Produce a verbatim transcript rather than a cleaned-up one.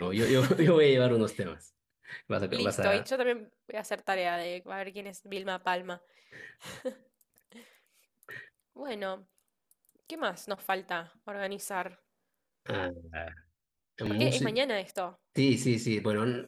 No, yo, yo, yo voy a llevar unos temas. Vas a, vas Listo, y a... yo también voy a hacer tarea de a ver quién es Vilma Palma. Bueno, ¿qué más nos falta organizar? Ah, ¿Por qué es música. mañana esto? Sí, sí, sí. Bueno, n-